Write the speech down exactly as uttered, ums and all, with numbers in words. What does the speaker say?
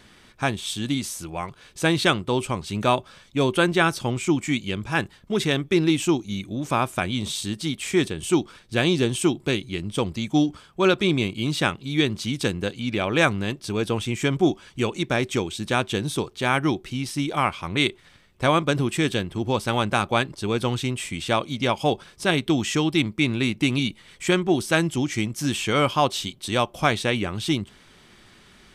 和十例死亡，三项都创新高。有专家从数据研判，目前病例数已无法反映实际确诊数，染疫人数被严重低估。为了避免影响医院急诊的医疗量能，指挥中心宣布有一百九十家诊所加入 P C R 行列。台湾本土确诊突破三万大关，指挥中心取消疫调后，再度修订病例定义，宣布三族群自十二号起，只要快筛阳性